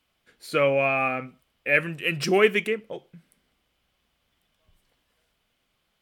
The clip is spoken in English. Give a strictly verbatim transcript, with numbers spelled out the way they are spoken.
So, um, enjoy the game. Oh.